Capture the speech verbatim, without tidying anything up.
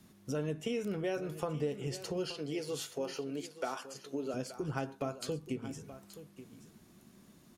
Seine Thesen werden von der historischen Jesusforschung nicht beachtet oder als unhaltbar zurückgewiesen.